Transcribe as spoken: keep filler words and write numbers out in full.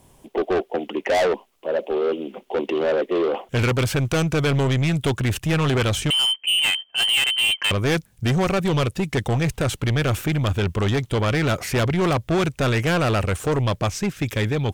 un poco complicado para poder continuar aquello. El representante del Movimiento Cristiano Liberación dijo a Radio Martí que con estas primeras firmas del proyecto Varela se abrió la puerta legal a la reforma pacífica y democrática